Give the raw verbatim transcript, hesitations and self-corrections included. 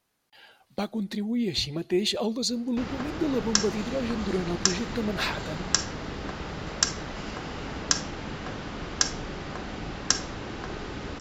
Va contribuir així mateix al desenvolupament de la bomba d'hidrogen durant el Projecte Manhattan.